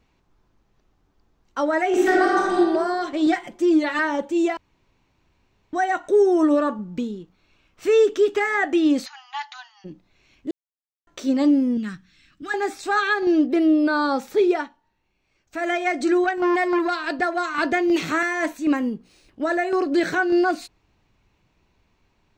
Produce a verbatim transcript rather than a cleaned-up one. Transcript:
أوليس مقت الله يأتي عاتيا ويقول ربي في كتابي سنة لأمكنن ونسفعا بالناصية فليجلون الوعد وعدا حاسما وليرضخن